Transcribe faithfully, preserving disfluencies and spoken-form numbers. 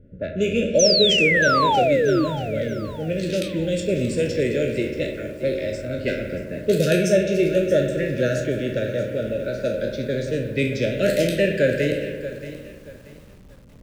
लेकिन और कोई शो में जाने में कभी इतना मन हुआ ही नहीं, तो मैंने सोचा क्यों ना इसको रिसर्च करी जाए और देखते हैं एप्पल ऐसा क्या करता है। तो बाहर की सारी चीज़ एकदम ट्रांसपेरेंट ग्लास की होती है ताकि आपको अंदर का सब अच्छी तरह से दिख जाए, और एंटर करते